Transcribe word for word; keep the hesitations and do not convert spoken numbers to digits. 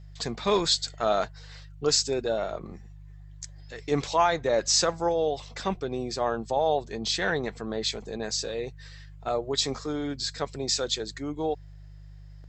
Washington Post uh, listed, um, implied that several companies are involved in sharing information with the N S A, uh, which includes companies such as Google,